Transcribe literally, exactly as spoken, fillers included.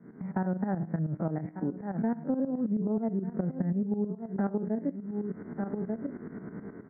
فراتر از تناسالش بود. رفتار او زیبا و دوست داشتنی بود و قدرت بود و قدرت